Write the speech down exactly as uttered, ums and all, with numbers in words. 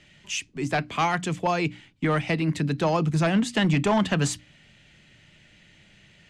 Is that part of why you're heading to the Dáil? Because I understand you don't have a